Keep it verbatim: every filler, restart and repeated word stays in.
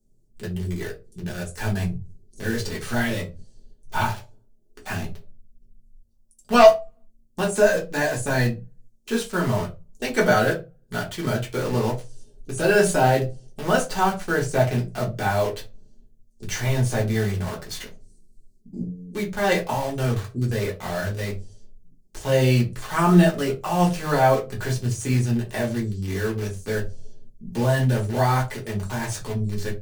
the new year. You know, that's coming Thursday, Friday. Ah, kind. Well, let's set that aside just for a moment. Think about it. Not too much, but a little. But set it aside, and let's talk for a second about the Trans-Siberian Orchestra. We probably all know who they are. They play prominently all throughout the Christmas season every year with their blend of rock and classical music